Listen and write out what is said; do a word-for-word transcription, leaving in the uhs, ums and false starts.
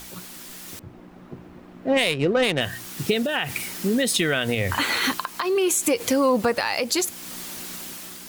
Hey, Elena, you came back. We missed you around here. I missed it too, but I just